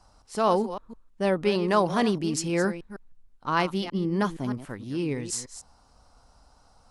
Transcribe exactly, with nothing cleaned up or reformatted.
So, there being no honeybees here, I've eaten nothing for years.